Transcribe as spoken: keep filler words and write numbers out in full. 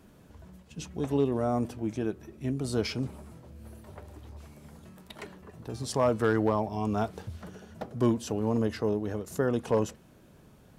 Just wiggle it around until we get it in position. It doesn't slide very well on that boot, so we want to make sure that we have it fairly close.